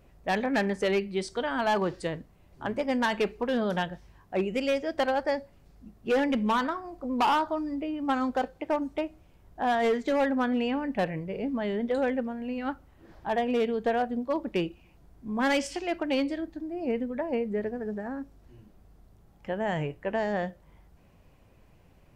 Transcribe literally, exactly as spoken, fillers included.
దాంట్లో నన్ను సెలెక్ట్ చేసుకుని అలాగ వచ్చాను. అంతేకాని నాకు ఎప్పుడు నాకు ఇది లేదు. తర్వాత ఏమండి మనం బాగుండి మనం కరెక్ట్గా ఉంటే ఎదుటి వాళ్ళు మనల్ని ఏమంటారండి, మన ఎదుటి వాళ్ళు మనల్ని ఏమో అడగలేరు. తర్వాత ఇంకొకటి మన ఇష్టం లేకుండా ఏం జరుగుతుంది, ఏది కూడా ఏది జరగదు కదా కదా ఎక్కడ